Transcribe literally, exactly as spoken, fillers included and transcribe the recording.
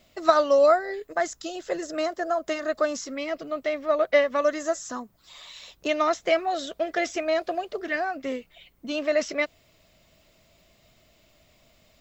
valor, mas que infelizmente não tem reconhecimento, não tem valorização. E nós temos um crescimento muito grande de envelhecimento